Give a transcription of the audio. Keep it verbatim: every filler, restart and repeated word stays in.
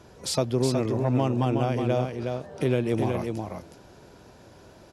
صدرون الرمان ما إلى إلى الإمارات.